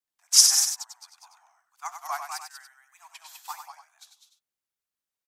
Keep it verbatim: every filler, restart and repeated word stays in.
That set brings apart. With our fighting spirit, we don't just fight like this.